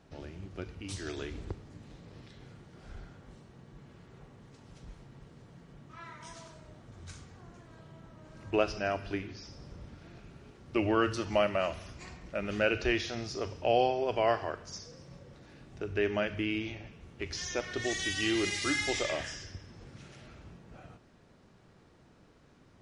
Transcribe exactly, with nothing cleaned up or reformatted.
but eagerly. Bless now, please, the words of my mouth and the meditations of all of our hearts, that they might be acceptable to you and fruitful to us.